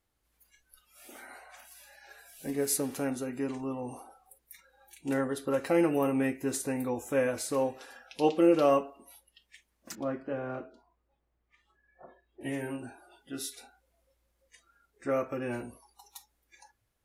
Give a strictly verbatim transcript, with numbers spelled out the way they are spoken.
I guess sometimes I get a little nervous, but I kind of want to make this thing go fast. So open it up like that and just drop it in.